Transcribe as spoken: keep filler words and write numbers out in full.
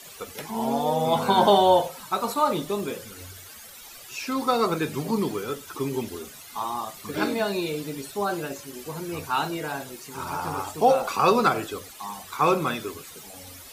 있던데. 어, 네. 아까 소환이 있던데. 네. 슈가가 근데 누구누구예요? 근건 뭐예요? 아, 그 한 명이 이름이 수환이라는 친구고 한 명이 가은이라는 친구 같은 거. 슈가. 어, 가은 알죠? 아. 가은 많이 들어봤어요.